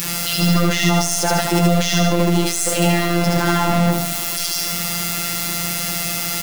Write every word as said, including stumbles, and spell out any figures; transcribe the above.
Emotional stuff, emotional beliefs, and love.